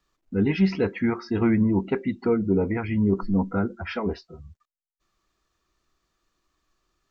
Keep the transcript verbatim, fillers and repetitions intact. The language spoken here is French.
La législature s'est réunie au Capitole de la Virginie-Occidentale à Charleston.